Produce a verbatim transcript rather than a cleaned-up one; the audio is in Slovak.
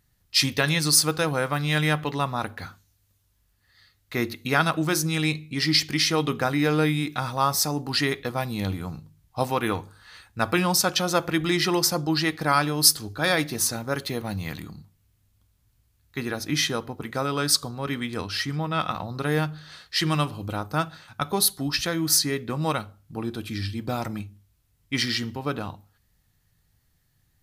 Čítanie zo svätého Evanjelia podľa Marka. Keď Jána uväznili, Ježiš prišiel do Galilei a hlásal Božie evanjelium. Hovoril, naplnil sa čas a priblížilo sa Božie kráľovstvo, kajajte sa, verte evanjelium. Keď raz išiel popri Galilejskom mori, videl Šimona a Ondreja, Šimonovho brata, ako spúšťajú sieť do mora, boli totiž rybármi. Ježiš im povedal,